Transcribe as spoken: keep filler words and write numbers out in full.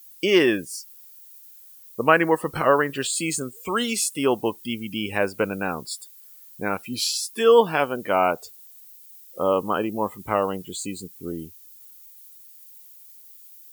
is the Mighty Morphin Power Rangers Season three Steelbook D V D has been announced. Now, if you still haven't got uh, Mighty Morphin Power Rangers Season three,